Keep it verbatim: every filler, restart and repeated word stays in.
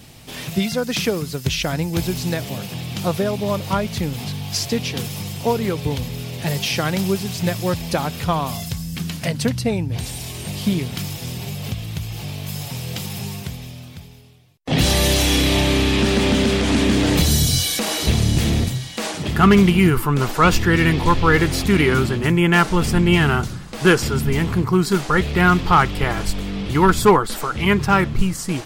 These are the shows of the Shining Wizards Network, available on iTunes, Stitcher, Audioboom, and at shining wizards network dot com. Entertainment here. Coming to you from the Frustrated Incorporated Studios in Indianapolis, Indiana, this is the Inconclusive Breakdown Podcast, your source for anti-P C